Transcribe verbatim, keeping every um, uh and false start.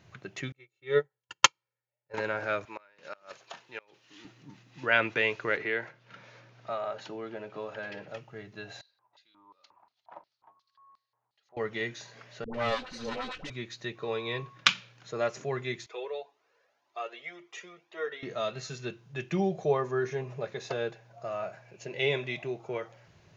put the two gig here, and then I have my uh, you know RAM bank right here. Uh, so we're gonna go ahead and upgrade this to uh, four gigs. So now this is a two gig stick going in. So that's four gigs total. Uh, the U two thirty, uh, this is the, the dual core version. Like I said, uh, it's an A M D dual core.